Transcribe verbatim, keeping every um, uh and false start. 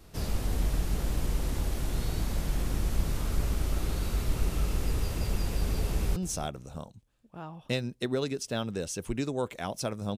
Inside of the home. Wow. And it really gets down to this. If we do the work outside of the home,